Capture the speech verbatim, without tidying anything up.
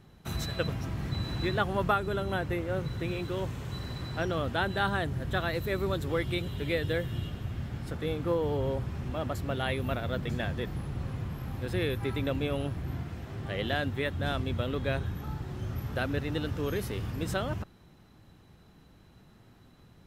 sa labas. Yun lang, kung mabago lang natin yun, tingin ko ano, dahan-dahan. At saka if everyone's working together, sa tingin ko mas malayo mararating natin. Kasi titingnan mo yung Thailand, Vietnam, ibang lugar, dami rin nilang tourist eh. Minsan nga